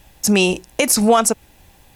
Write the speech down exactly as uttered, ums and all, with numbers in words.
To me, it's once